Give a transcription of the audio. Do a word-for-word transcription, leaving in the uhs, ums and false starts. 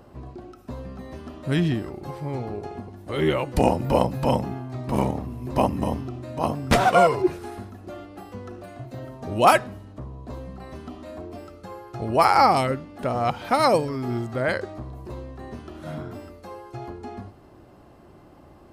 哎呦，哦，哎呀，嘣嘣嘣嘣嘣嘣嘣！哦 ，What? What the hell is that?